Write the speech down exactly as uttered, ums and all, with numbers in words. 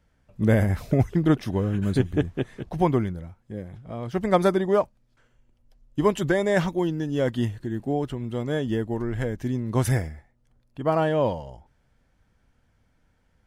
네, 힘들어 죽어요 이만식 피. 쿠폰 돌리느라. 예, 어, 쇼핑 감사드리고요. 이번 주 내내 하고 있는 이야기 그리고 좀 전에 예고를 해드린 것에 기반하여